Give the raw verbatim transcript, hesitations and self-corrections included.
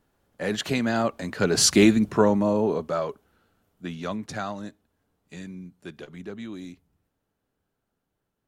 Edge came out and cut a scathing promo about the young talent in the W W E.